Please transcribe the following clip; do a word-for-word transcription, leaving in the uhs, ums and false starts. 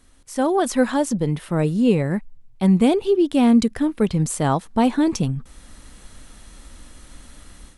So was her husband for a year, and then he began to comfort himself by hunting.